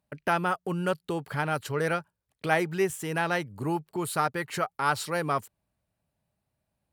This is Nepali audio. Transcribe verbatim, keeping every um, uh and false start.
सट्टामा उन्नत तोपखाना छोडेर क्लाइभले सेनालाई ग्रोभको सापेक्ष आश्रयमा